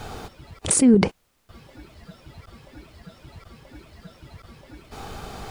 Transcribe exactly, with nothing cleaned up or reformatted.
Sued.